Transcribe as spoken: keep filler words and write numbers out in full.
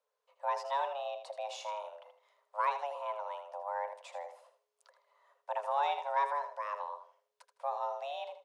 who has no need to be ashamed, rightly handling the word of truth. But avoid irreverent babble, for it will lead